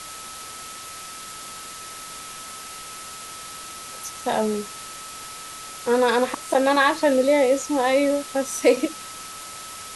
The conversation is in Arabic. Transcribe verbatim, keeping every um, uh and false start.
لطيفة قوي. انا انا حاسه ان انا عارفه ان ليها اسم، ايوه، بس هي